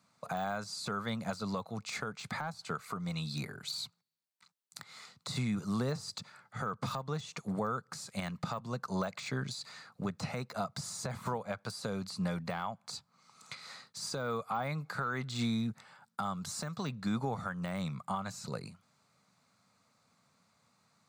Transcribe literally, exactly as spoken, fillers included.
as serving as a local church pastor for many years. To list her published works and public lectures would take up several episodes, no doubt. So I encourage you, um, simply Google her name, honestly.